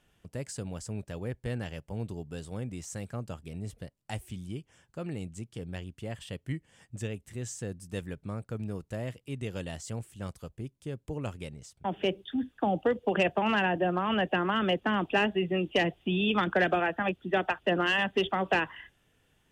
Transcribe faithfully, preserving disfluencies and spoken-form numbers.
Au contexte, Moisson Outaouais peine à répondre aux besoins des cinquante organismes affiliés, comme l'indique Marie-Pierre Chaput, directrice du développement communautaire et des relations philanthropiques pour l'organisme. On fait tout ce qu'on peut pour répondre à la demande, notamment en mettant en place des initiatives, en collaboration avec plusieurs partenaires. Tu sais, je pense à